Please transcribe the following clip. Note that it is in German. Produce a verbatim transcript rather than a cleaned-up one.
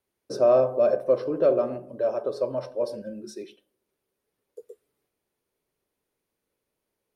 Das Haar war etwa schulterlang und er hatte Sommersprossen im Gesicht.